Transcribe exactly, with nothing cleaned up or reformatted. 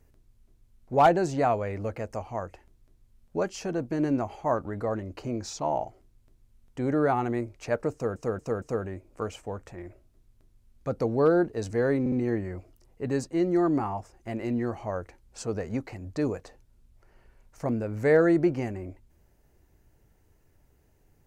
Why does Yahweh look at the heart? What should have been in the heart regarding King Saul? Deuteronomy chapter thirty, verse fourteen. But the word is very near you. It is in your mouth and in your heart, so that you can do it. From the very beginning,